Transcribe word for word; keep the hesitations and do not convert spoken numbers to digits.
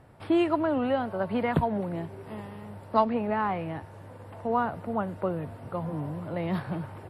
พี่ก็ไม่รู้เรื่องแต่พี่ได้ข้อมูลไงร้องเพลงได้อย่างเงี้ยเพราะว่าพวกมันเปิดกระหูอะไรเงี้ย